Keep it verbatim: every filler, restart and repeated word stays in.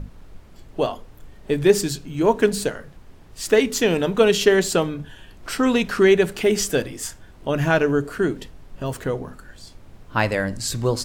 Well, if this is your concern, stay tuned. I'm going to share some truly creative case studies on how to recruit healthcare workers. Hi there, this is Will